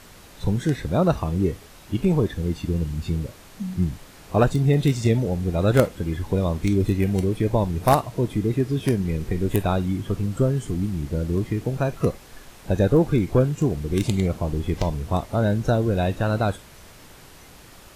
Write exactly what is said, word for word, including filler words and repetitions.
从事什么样的行业，一定会成为其中的明星的。嗯，好了，今天这期节目我们就聊到这儿。这里是互联网第一留学节目《留学爆米花》，获取留学资讯、免费留学答疑、收听专属于你的留学公开课，大家都可以关注我们的微信订阅号“留学爆米花”。当然，在未来加拿大